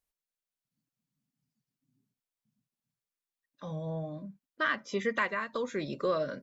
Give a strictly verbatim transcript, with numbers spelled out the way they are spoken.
哦，那其实大家都是一个